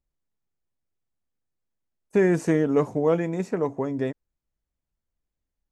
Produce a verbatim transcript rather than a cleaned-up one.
Sí, sí, lo jugué al inicio, lo jugué en Game.